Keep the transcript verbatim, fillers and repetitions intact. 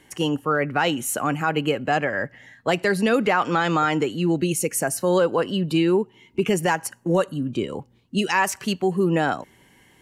asking for advice on how to get better. Like, there's no doubt in my mind that you will be successful at what you do because that's what you do. You ask people who know.